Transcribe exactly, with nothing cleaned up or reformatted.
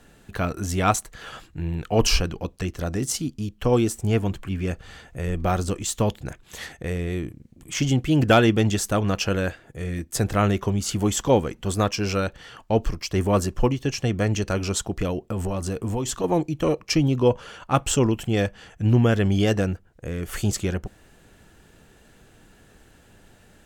Zjazd odszedł od tej tradycji i to jest niewątpliwie bardzo istotne. Xi Jinping dalej będzie stał na czele Centralnej Komisji Wojskowej, to znaczy, że oprócz tej władzy politycznej będzie także skupiał władzę wojskową i to czyni go absolutnie numerem jeden w Chińskiej Republice.